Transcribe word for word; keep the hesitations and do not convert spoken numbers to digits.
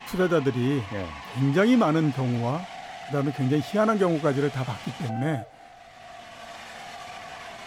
투자자들이 예. 굉장히 많은 경우와 그다음에 굉장히 희한한 경우까지를 다 봤기 때문에